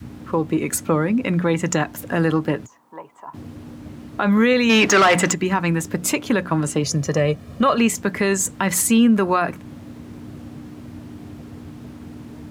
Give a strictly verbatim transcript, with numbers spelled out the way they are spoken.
we'll be exploring in greater depth a little bit later. I'm really delighted to be having this particular conversation today, not least because I've seen the work